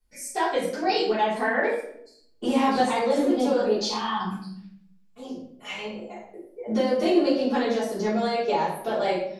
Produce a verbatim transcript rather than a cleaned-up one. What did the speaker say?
Stuff is great, what I've heard. Yeah, but I listened to a great job. I, I, the thing of making fun of Justin Timberlake, yes, but like